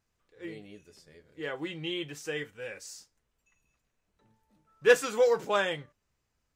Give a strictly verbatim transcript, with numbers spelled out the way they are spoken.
We need to save it. Yeah, we need to save this. This is what we're playing.